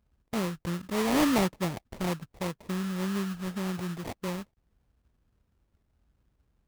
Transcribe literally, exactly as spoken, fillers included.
Oh, don't go on like that, cried the poor queen, wringing her hands in distress.